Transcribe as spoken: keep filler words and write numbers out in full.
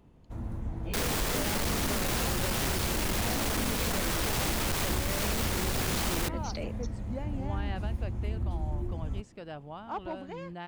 Ouais, avant le cocktail qu'on qu'on risque d'avoir. Ah, pour vrai?